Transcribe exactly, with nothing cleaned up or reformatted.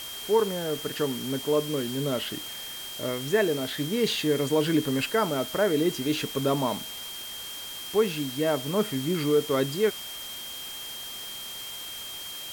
форме, причем накладной, не нашей. Взяли наши вещи, разложили по мешкам и отправили эти вещи по домам. Позже я вновь вижу эту одежду.